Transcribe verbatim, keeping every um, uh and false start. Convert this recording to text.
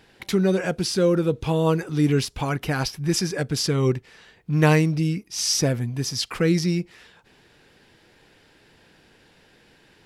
To another episode of the Pawn Leaders Podcast. This is episode ninety-seven. This is crazy.